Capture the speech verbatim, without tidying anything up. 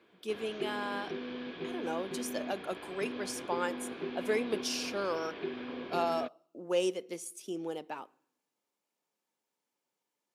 giving, uh, I don't know, just a a a great response, a very mature, uh, way that this team went about